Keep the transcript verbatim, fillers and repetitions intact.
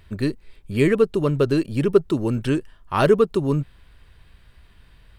நான்கு, எழுபத்து ஒன்பது, இருபத்து ஒன்று, அறுபத்து ஒன்று